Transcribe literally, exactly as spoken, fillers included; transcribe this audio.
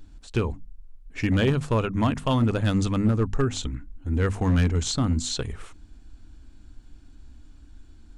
Still, she may have thought it might fall into the hands of another person, and therefore made her son safe.